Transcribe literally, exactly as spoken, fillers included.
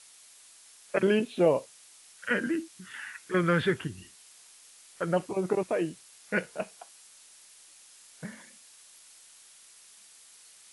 Liscio. Li- non c'è chi. Na polską sai.